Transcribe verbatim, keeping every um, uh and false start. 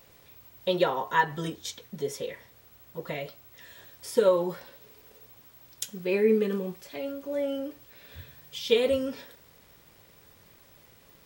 And y'all, I bleached this hair. Okay. So, very minimal tangling, shedding.